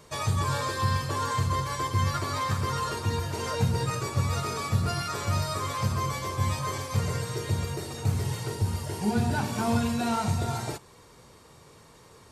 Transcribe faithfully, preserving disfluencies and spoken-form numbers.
ولعها ولا